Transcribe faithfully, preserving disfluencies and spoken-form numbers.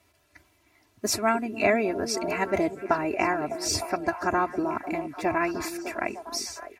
The surrounding area was inhabited by Arabs from the Karabla and Jaraif tribes.